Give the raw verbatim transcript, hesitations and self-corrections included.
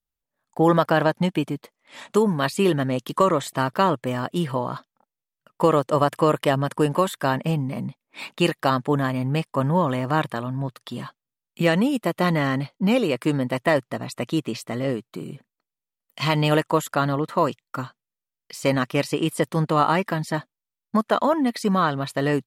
Kulmakarvat nypityt, tumma silmämeikki korostaa kalpeaa ihoa. Korot ovat korkeammat kuin koskaan ennen. Kirkkaanpunainen mekko nuolee vartalon mutkia. Ja niitä tänään neljäkymmentä täyttävästä kitistä löytyy. Hän ei ole koskaan ollut hoikka. Se nakersi itsetuntoa aikansa, mutta onneksi maailmasta löytyy